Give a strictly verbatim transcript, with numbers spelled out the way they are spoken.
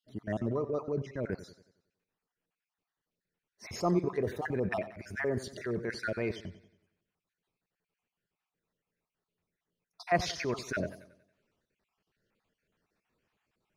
And what, what, what'd you notice? See, some people get offended about it because they're insecure with their salvation. Test yourself.